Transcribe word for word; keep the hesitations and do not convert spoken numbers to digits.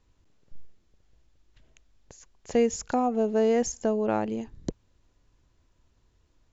цска ввс зауралье